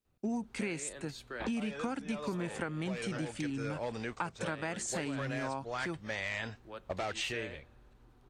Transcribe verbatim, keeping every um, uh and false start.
U-Crest, i ricordi come frammenti di film, attraversa il mio occhio.